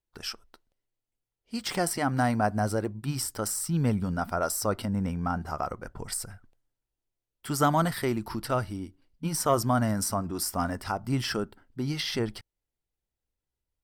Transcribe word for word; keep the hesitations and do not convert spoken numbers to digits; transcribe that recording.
شد. هیچ کسی هم نیامد نظر بیست تا سی میلیون نفر از ساکنین این منطقه رو بپرسه. تو زمان خیلی کوتاهی این سازمان انسان دوستانه تبدیل شد به یه شرکت